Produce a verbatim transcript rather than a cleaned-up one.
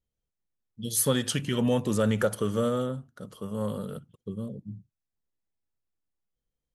Donc, ce sont des trucs qui remontent aux années quatre-vingts, quatre-vingts, euh, quatre-vingts.